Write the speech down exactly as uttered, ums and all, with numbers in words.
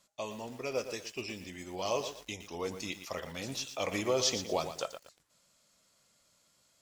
El nombre de textos individuals, incloent-hi fragments, arriba a cinquanta.